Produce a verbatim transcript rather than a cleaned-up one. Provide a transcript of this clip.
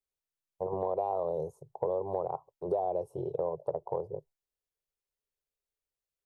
El morado es, color morado. Ya ahora sí, otra cosa.